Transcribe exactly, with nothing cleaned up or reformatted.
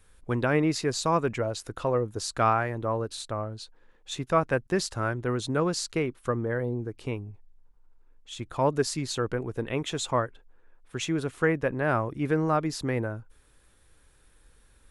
When Dionysia saw the dress the color of the sky and all its stars, she thought that this time there was no escape from marrying the king. She called the sea serpent with an anxious heart, for she was afraid that now even Labismena